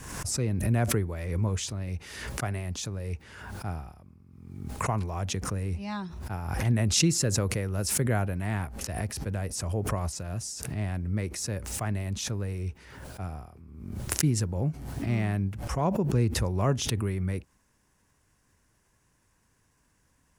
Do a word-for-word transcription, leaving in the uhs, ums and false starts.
in, in every way, emotionally, financially, um, chronologically. Yeah. Uh, and then she says, okay, let's figure out an app that expedites the whole process and makes it financially um, feasible and probably to a large degree make